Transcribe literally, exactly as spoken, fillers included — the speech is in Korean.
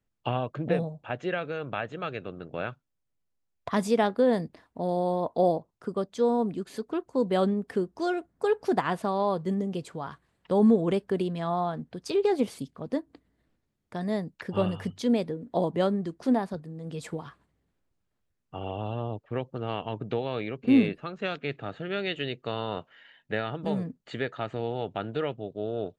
아, 근데 어, 바지락은 마지막에 넣는 거야? 바지락은, 어, 어, 그거 좀 육수 끓고 면 그 끓, 끓고 나서 넣는 게 좋아. 너무 오래 끓이면 또 질겨질 수 있거든? 그러니까는 그거는 아, 그쯤에 넣, 어, 면 넣고 나서 넣는 게 좋아. 아, 그렇구나. 아, 그 너가 응, 이렇게 상세하게 다 설명해 주니까 내가 한번 응, 집에 가서 만들어 보고